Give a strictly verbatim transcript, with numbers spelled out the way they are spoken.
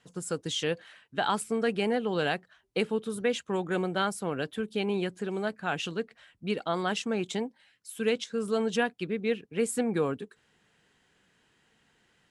satışı ve aslında genel olarak F otuz beş programından sonra Türkiye'nin yatırımına karşılık bir anlaşma için süreç hızlanacak gibi bir resim gördük.